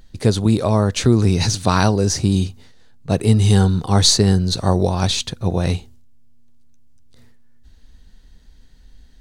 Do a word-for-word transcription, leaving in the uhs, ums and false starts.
because we are truly as vile as he, but in him our sins are washed away.